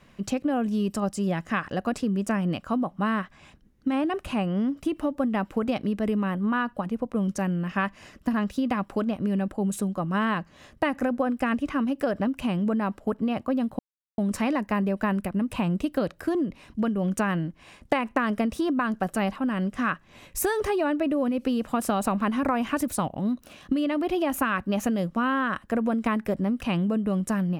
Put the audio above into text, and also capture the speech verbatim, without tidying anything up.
เทคโนโลยีจอร์เจียค่ะแล้วก็ทีมวิจัยเนี่ยเขาบอกว่าแม้น้ำแข็งที่พบบนดาวพุธเนี่ยมีปริมาณมากกว่าที่พบดวงจันทร์นะคะทั้งที่ดาวพุธเนี่ยมีอุณหภูมิสูงกว่ามากแต่กระบวนการที่ทำให้เกิดน้ำแข็งบนดาวพุธเนี่ยก็ยังคงใช้หลักการเดียวกันกับน้ำแข็งที่เกิดขึ้นบนดวงจันทร์แตกต่างกันที่บางปัจจัยเท่านั้นค่ะซึ่งถ้าย้อนไปดูในปีพ.ศ. สองพันห้าร้อยห้าสิบสองมีนักวิทยาศาสตร์เนี่ยเสนอว่ากระบวนการเกิดน้ำแข็งบนดวงจันทร์เนี่ย